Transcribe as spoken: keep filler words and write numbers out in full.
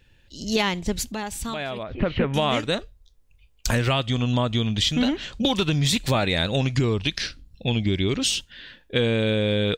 Yani tabii bayağı soundtrack bayağı var. Tabii tabii vardı. Yani radyonun madyonun dışında. Hı hı. Burada da müzik var yani. Onu gördük. Onu görüyoruz. Ee,